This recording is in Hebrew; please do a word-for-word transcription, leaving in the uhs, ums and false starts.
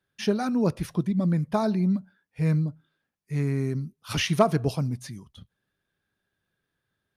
שלנו, התפקודים המנטליים, הם חשיבה ובוחן מציאות.